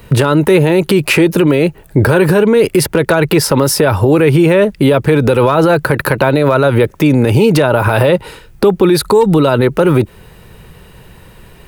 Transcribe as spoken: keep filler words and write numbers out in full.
जानते हैं कि क्षेत्र में घर घर में इस प्रकार की समस्या हो रही है या फिर दरवाज़ा खटखटाने वाला व्यक्ति नहीं जा रहा है तो पुलिस को बुलाने पर